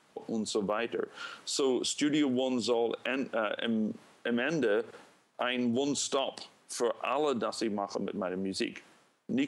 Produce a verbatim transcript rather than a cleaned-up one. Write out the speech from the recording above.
und so weiter. So Studio One soll en, äh, im, im Ende ein One-Stop für alle, das ich mache mit meiner Musik. Nicht